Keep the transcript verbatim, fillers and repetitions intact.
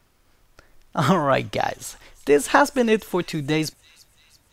Alright guys, this has been it for today's